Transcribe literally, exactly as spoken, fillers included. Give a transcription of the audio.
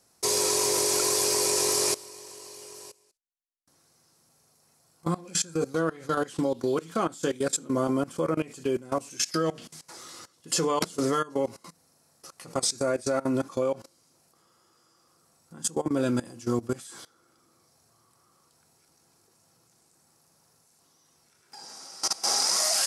Well, this is a very, very small board. You can't see it yet at the moment. What I need to do now is just drill the two holes for the variable capacitor out in the coil. That's a one millimeter drill bit.